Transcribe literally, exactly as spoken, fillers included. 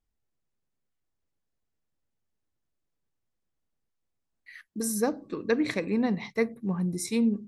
بالظبط، وده بيخلينا نحتاج مهندسين